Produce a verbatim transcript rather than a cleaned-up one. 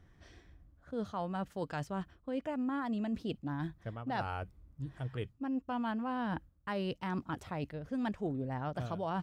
คือเขามาโฟกัสว่าเฮ้ยแกรมมาอันนี้มันผิดนะแบบอังกฤษมันประมาณว่า I am a tiger ซึ่งมันถูกอยู่แล้วแต่เขาบอกว่า